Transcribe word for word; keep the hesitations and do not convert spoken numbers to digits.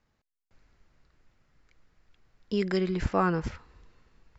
игорь лифанов